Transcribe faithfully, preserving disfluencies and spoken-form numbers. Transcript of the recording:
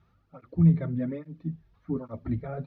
Alcuni cambiamenti furono applicati